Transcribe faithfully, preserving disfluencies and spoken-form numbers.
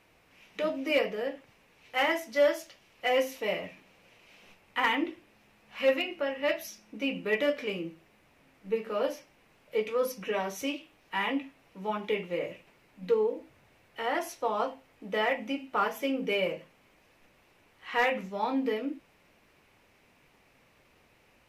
took the other as just as fair, and having perhaps the better claim, because it was grassy and wanted wear, though as far that the passing there had worn them